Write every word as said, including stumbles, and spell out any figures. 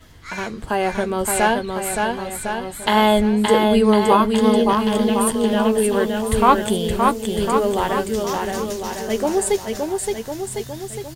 Um, Playa Hermosa, Playa Hermosa, Hermosa. And, and we were walking, we were walking, and next thing you know, we were talking, talking, we do a lot of, do a lot of, like almost like, like almost like, like almost like, almost like.